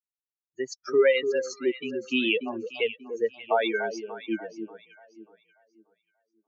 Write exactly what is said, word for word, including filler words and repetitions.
This prays the sleeping gear on him that fires are hidden.